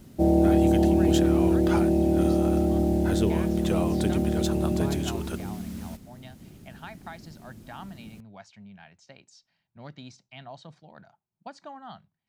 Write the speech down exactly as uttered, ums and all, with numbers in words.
那一个题目想要谈，呃，还是我比较最近比较常常在接触的。Prices are dominating the western United States, Northeast, and also Florida. What's going on?